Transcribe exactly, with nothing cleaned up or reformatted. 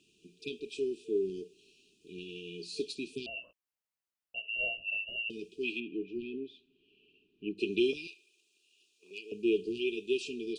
temperature for uh, sixty-five. To preheat your drums, you can do that. And that would be a great addition to this